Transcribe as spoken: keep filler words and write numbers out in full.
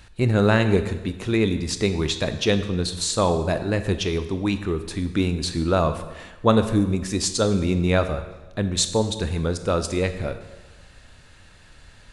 In her languor could be clearly distinguished that gentleness of soul, that lethargy of the weaker of two beings who love, one of whom exists only in the other, and responds to him as does the echo.